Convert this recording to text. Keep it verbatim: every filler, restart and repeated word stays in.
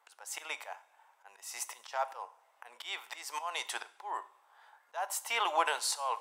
Basilica and the Sistine Chapel and give this money to the poor. That still wouldn't solve